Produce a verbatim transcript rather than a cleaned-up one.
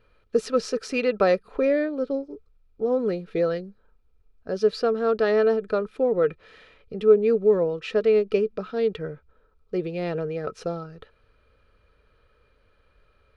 This was succeeded by a queer little lonely feeling, as if somehow Diana had gone forward into a new world, shutting a gate behind her, leaving Anne on the outside.